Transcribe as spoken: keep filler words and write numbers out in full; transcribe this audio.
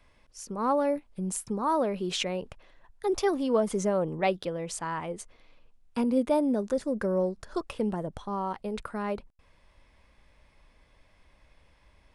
Smaller and smaller he shrank, until he was his own regular size. And then the little girl took him by the paw and cried,